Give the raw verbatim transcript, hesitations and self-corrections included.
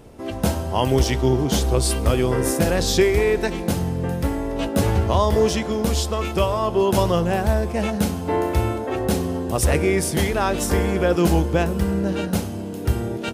A muzsikust azt nagyon szeressétek, a muzsikusnak dalból van a lelke, az egész világ szíve dobog benne.